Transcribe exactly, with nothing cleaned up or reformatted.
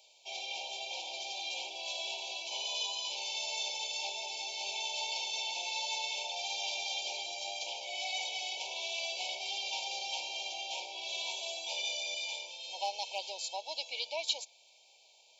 На волнах радио «Свобода» передача